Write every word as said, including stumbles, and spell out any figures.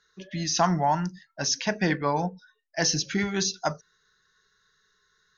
be someone as capable as his previous